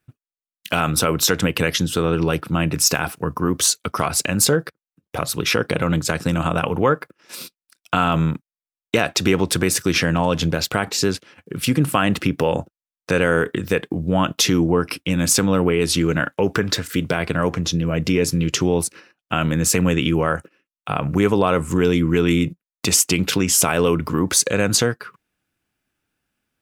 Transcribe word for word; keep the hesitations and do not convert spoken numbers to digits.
Um, so I would start to make connections with other like-minded staff or groups across N S E R C, possibly S H R C. I don't exactly know how that would work. Um, yeah, to be able to basically share knowledge and best practices. If you can find people that are that want to work in a similar way as you and are open to feedback and are open to new ideas and new tools um, in the same way that you are, um, we have a lot of really, really distinctly siloed groups at N S E R C.